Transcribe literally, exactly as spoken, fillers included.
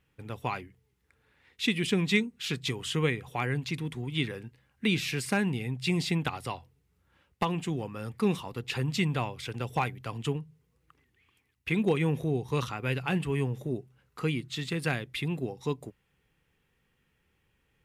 人的话语。戏剧圣经是九十位华人基督徒艺人历时三年精心打造，帮助我们更好地沉浸到神的话语当中。苹果用户和海外的安卓用户可以直接在苹果和谷